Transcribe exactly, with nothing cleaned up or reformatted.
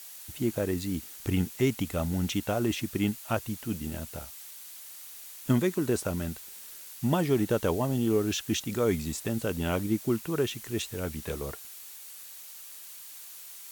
fiecare zi, prin etica muncii tale și prin atitudinea ta. În Vechiul Testament, majoritatea oamenilor își câștigau existența din agricultură și creșterea vitelor.